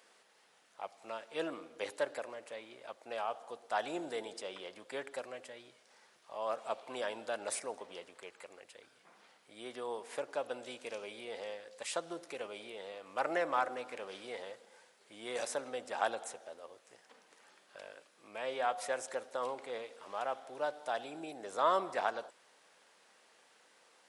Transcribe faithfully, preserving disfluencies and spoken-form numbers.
अपना इल्म बेहतर करना चाहिए, अपने आप को तालीम देनी चाहिए, एजुकेट करना चाहिए और अपनी आइंदा नस्लों को भी एजुकेट करना चाहिए। ये जो फ़िरका बंदी के रवैये हैं, तशद्दुद के रवैये हैं, मरने मारने के रवैये हैं, ये असल में जहालत से पैदा होते हैं। मैं ये आपसे अर्ज़ करता हूँ कि हमारा पूरा तालीमी निज़ाम जहालत